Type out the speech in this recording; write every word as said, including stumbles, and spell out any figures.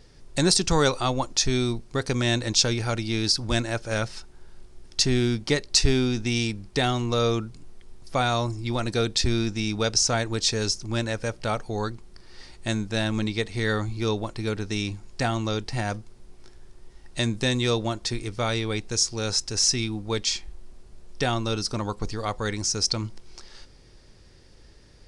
In this tutorial, I want to recommend and show you how to use WinFF. To get to the download file, you want to go to the website, which is win f f dot org, and then when you get here, you'll want to go to the download tab, and then you'll want to evaluate this list to see which download is going to work with your operating system.